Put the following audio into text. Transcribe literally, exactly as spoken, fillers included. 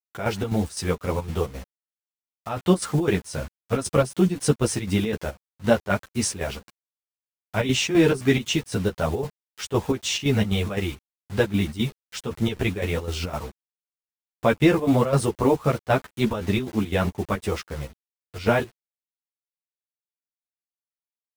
каждому в свекровом доме. А то схворится, распростудится посреди лета, да так и сляжет. А еще и разгорячится до того, что хоть щи на ней вари, да гляди, чтоб не пригорело с жару. По первому разу Прохор так и бодрил Ульянку потешками. Жаль,